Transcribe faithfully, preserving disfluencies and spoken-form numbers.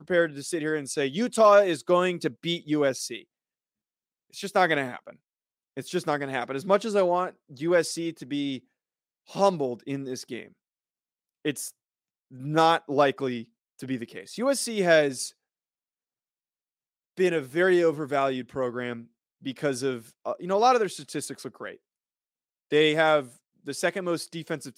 prepared to sit here and say Utah is going to beat U S C. It's just not going to happen. It's just not going to happen. As much as I want U S C to be humbled in this game, it's not likely to be the case. U S C has been a very overvalued program because of, uh, you know, a lot of their statistics look great. They have the second most defensive